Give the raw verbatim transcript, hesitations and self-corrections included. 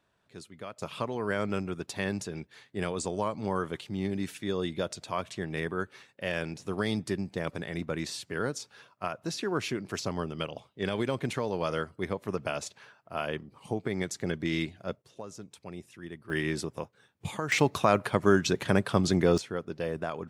because we got to huddle around under the tent, and, you know, it was a lot more of a community feel. You got to talk to your neighbor, and the rain didn't dampen anybody's spirits. Uh, this year we're shooting for somewhere in the middle. You know, we don't control the weather. We hope for the best. I'm hoping it's going to be a pleasant twenty-three degrees with a partial cloud coverage that kind of comes and goes throughout the day. That would